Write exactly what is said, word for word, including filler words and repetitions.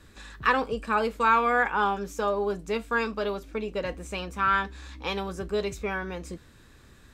I don't eat cauliflower, um, so it was different, but it was pretty good at the same time, and it was a good experiment to